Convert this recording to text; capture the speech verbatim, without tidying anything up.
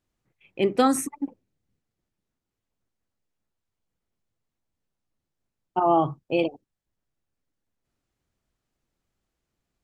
Entonces, oh, era